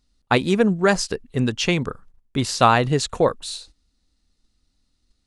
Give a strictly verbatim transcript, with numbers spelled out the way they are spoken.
I even rested in the chamber beside his corpse.